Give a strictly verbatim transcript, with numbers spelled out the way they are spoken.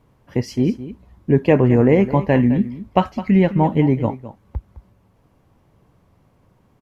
Précis, le cabriolet est quant à lui particulièrement élégant.